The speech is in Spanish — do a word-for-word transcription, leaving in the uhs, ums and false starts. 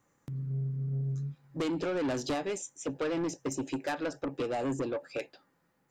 Dentro de las llaves se pueden especificar las propiedades del objeto.